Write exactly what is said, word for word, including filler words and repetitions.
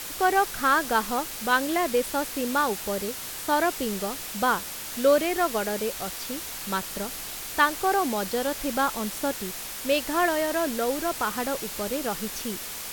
ତାଙ୍କର ଖାଁଗାହ ବାଂଲାଦେଶ ସୀମା ଉପରେ ସରପିଙ୍ଗ ବା ଲୋରେରଗଡ଼ରେ ଅଛି, ମାତ୍ର ତାଙ୍କର ମଜର ଥିବା ଅଂଶଟି ମେଘାଳୟର ଲଉର ପାହାଡ଼ ଉପରେ ରହିଛି ।